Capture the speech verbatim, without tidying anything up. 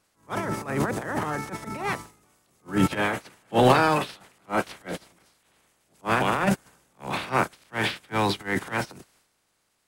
Butter flavor, they're hard to forget. Rejects. Full house. Hot Crescents. What? What? Oh, hot, fresh Pillsbury Crescent.